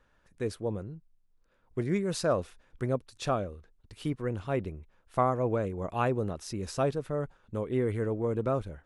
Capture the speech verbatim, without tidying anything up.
this woman? Will you yourself bring up the child, to keep her in hiding, far away, where eye will not see a sight of her, nor ear hear a word about her?